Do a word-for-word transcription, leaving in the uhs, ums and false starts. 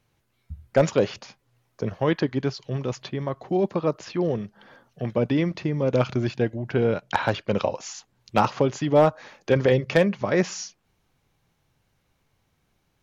Ganz recht, denn heute geht es um das Thema Kooperation. Und bei dem Thema dachte sich der Gute, ah, ich bin raus. Nachvollziehbar, denn wer ihn kennt, weiß,